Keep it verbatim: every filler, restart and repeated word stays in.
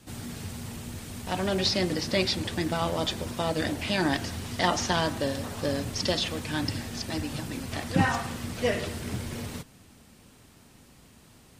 I don't understand the distinction between biological father and parent outside the, the statutory context. Maybe help me with that concept. Well,